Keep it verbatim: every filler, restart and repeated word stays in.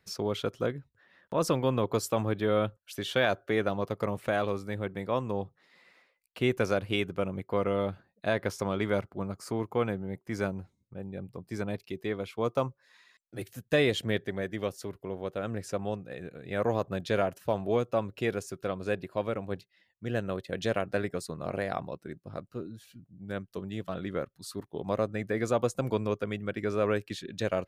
szó esetleg. Azon gondolkoztam, hogy most is saját példámat akarom felhozni, hogy még annó kétezer-hétben, amikor elkezdtem a Liverpoolnak szurkolni, még tizen, nem tudom, tizenegy-két éves voltam, még teljes mértékben egy divat szurkoló voltam, emlékszem, mond, ilyen rohadt nagy Gerrard fan voltam, kérdezte tőlem az egyik haverom, hogy mi lenne, hogyha a Gerrard eligazolna a Real Madridba. Hát nem tudom, nyilván Liverpool szurkoló maradnék, de igazából azt nem gondoltam így, mert igazából egy kis Gerrard